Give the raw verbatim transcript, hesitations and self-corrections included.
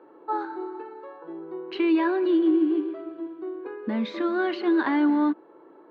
只要你能说声爱我。